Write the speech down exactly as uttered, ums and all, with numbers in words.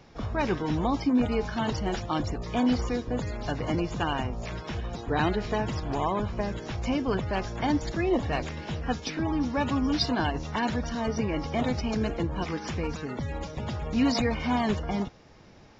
incredible multimedia content onto any surface of any size. Ground effects, wall effects, table effects, and screen effects have truly revolutionized advertising and entertainment in public spaces. Use your hands and